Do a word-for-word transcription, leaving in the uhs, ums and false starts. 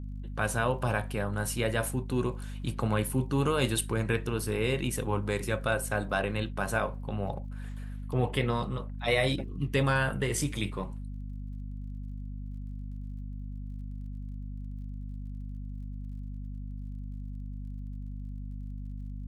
pasado para que aún así haya futuro, y como hay futuro ellos pueden retroceder y se- volverse a pa- salvar en el pasado, como, como que no, no, ahí hay un tema de cíclico.